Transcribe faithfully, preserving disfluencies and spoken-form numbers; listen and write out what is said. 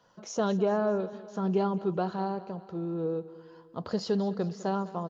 Que c'est un gars, heu, c'est un gars un peu baraque, un peu, heu, impressionnant comme ça, enfin